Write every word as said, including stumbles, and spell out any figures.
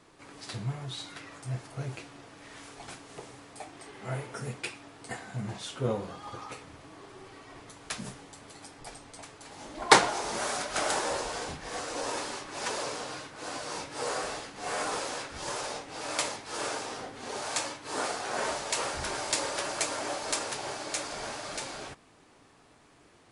Mister Mouse, left click, right click, and a scroll click.